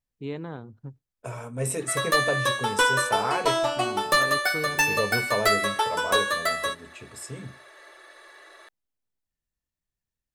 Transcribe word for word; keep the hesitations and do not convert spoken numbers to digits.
E é na. Ah, mas você você tem vontade de conhecer essa área? Que que... Parece que foi a Você já área. ouviu falar de alguém que trabalha com alguma coisa do tipo assim?